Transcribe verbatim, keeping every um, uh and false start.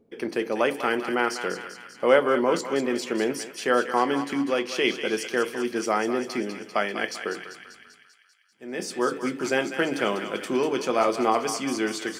It can take a lifetime to master. However, most wind instruments share a common tube-like shape that is carefully designed and tuned by an expert. In this work, we present Printone, a tool which allows novice users to